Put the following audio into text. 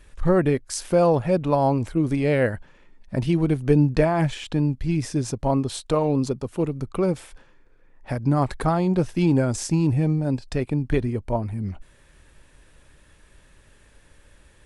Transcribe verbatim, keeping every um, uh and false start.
Perdix fell headlong through the air, and he would have been dashed in pieces upon the stones at the foot of the cliff, had not kind Athena seen him and taken pity upon him.